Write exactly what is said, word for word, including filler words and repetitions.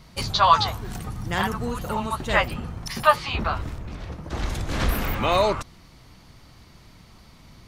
is charging. Nano boost almost ready. Spasiba. Mount.